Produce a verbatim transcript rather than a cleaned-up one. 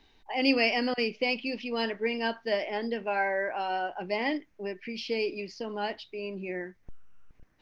Anyway, Emily, thank you. If you want to bring up the end of our uh, event, we appreciate you so much being here.